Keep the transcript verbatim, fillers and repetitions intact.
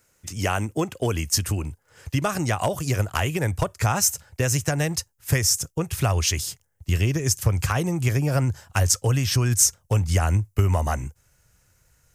Jan und Uli zu tun. Die machen ja auch ihren eigenen Podcast, der sich da nennt Fest und Flauschig. Die Rede ist von keinen geringeren als Olli Schulz und Jan Böhmermann.